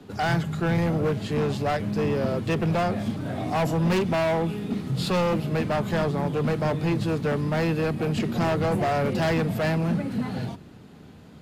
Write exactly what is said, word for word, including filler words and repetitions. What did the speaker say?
Ice cream, which is like the uh, Dippin' Dots. Offer meatball subs, meatball calzones. They're meatball pizzas. They're made up in Chicago by an Italian family.